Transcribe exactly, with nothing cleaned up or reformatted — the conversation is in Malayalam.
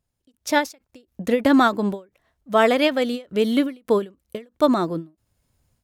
ഇച്ഛാശക്തി ദൃഢമാകുമ്പോൾ വളരെ വലിയ വെല്ലുവിളി പോലും എളുപ്പമാകുന്നു.